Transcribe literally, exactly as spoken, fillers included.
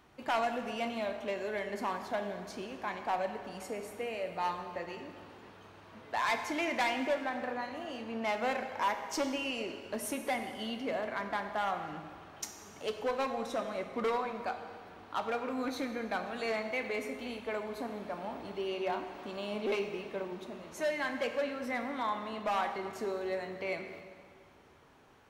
కవర్లు తీయనివ్వట్లేదు రెండు సంవత్సరాల నుంచి, కానీ కవర్లు తీసేస్తే బాగుంటుంది. యాక్చువల్లీ ఇది డైనింగ్ టేబుల్ అంటారు కానీ we never actually SIT and eat here. అంటే అంత ఎక్కువగా కూర్చోము, ఎప్పుడో ఇంకా అప్పుడప్పుడు కూర్చుంటుంటాము, లేదంటే బేసిక్లీ ఇక్కడ కూర్చొని తింటాము. ఇది ఏరియా, తినే ఏరియా ఇది, ఇక్కడ కూర్చొని. సో ఇది అంత ఎక్కువ యూజ్ చేయము. మా మమ్మీ బాటిల్స్ లేదంటే